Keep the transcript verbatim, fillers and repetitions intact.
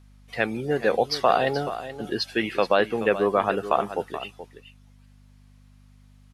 Termine der Ortsvereine und ist für die Verwaltung der Bürgerhalle verantwortlich.